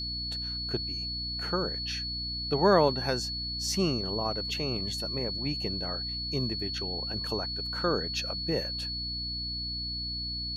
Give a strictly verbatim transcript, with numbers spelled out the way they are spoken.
could be courage. The world has seen a lot of change that may have weakened our individual and collective courage a bit.